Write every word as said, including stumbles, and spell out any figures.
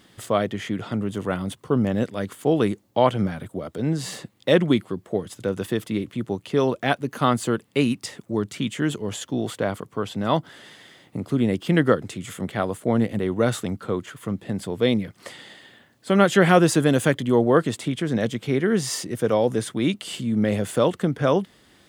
to shoot hundreds of rounds per minute like fully automatic weapons. Edweek reports that of the fifty-eight people killed at the concert, eight were teachers or school staff or personnel, including a kindergarten teacher from California and a wrestling coach from Pennsylvania. So I'm not sure how this event affected your work as teachers and educators. If at all this week, you may have felt compelled